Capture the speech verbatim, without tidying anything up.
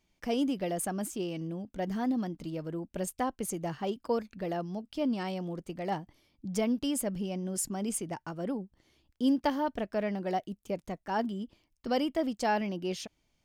ಖೈದಿಗಳ ಸಮಸ್ಯೆಯನ್ನು ಪ್ರಧಾನಮಂತ್ರಿಯವರು ಪ್ರಸ್ತಾಪಿಸಿದ ಹೈಕೋರ್ಟ್‌ಗಳ ಮುಖ್ಯ ನ್ಯಾಯಮೂರ್ತಿಗಳ ಜಂಟಿ ಸಭೆಯನ್ನು ಸ್ಮರಿಸಿದ ಅವರು, ಇಂತಹ ಪ್ರಕರಣಗಳ ಇತ್ಯರ್ಥಕ್ಕಾಗಿ ತ್ವರಿತ ವಿಚಾರಣೆಗೆ ಶ್ರ